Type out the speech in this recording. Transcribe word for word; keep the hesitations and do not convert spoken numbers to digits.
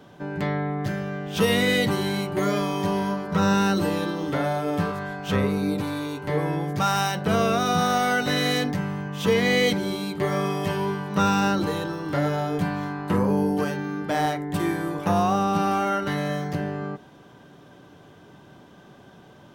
Shady Grove, my little love. Shady Grove, my darling. Shady Grove, my little love. Going back to Harlan.